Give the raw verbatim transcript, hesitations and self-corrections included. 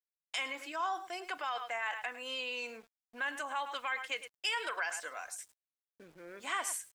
And if you all think about that, I mean, mental health of our kids and the rest of us. Mm-hmm. Yes,